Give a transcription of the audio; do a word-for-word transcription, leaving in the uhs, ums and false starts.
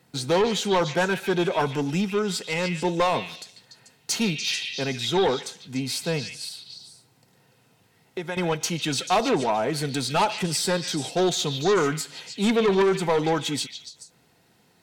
Those who are benefited are believers and beloved. Teach and exhort these things. If anyone teaches otherwise and does not consent to wholesome words, even the words of our Lord Jesus